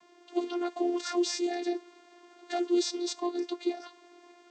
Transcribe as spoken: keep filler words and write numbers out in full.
Tornana kun jauzi ere, galdu ezin ezko geltokia da.